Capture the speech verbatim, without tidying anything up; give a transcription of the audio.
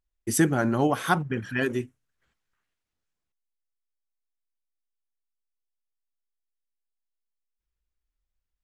يسيبها ان هو حب الحياه دي.